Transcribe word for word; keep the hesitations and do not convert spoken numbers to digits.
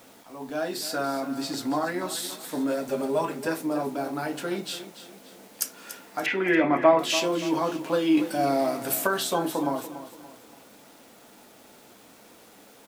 Hello guys, um, this is Marius from uh, the melodic death metal band Night Rage. Actually, I'm about to show you how to play uh, the first song from our